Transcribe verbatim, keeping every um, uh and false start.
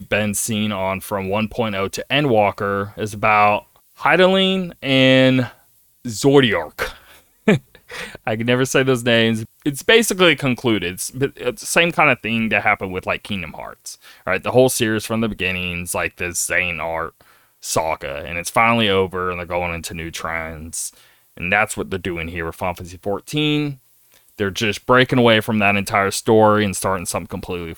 been seen on From one point oh to Endwalker is about Hydaelyn and Zordiark. I can never say those names. It's basically concluded. It's, it's the same kind of thing that happened with like Kingdom Hearts. Right? The whole series from the beginning is like this Xehanort saga, and it's finally over, and they're going into new trends. And that's what they're doing here with Final Fantasy fourteen. They're just breaking away from that entire story and starting something completely